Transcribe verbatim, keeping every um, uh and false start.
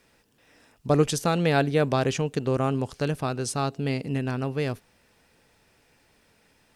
بلوچستان میں حالیہ بارشوں کے دوران مختلف حادثات میں ننانوے